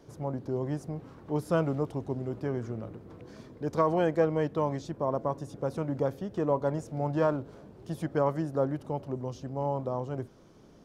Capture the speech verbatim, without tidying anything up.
du terrorisme au sein de notre communauté régionale. Les travaux ont également été enrichis par la participation du GAFI, qui est l'organisme mondial qui supervise la lutte contre le blanchiment d'argent.